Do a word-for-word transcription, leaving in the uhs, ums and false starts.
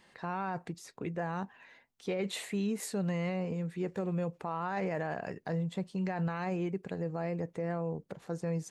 cap, de se cuidar, que é difícil, né? Eu via pelo meu pai, era, a gente tinha que enganar ele para levar ele até para fazer um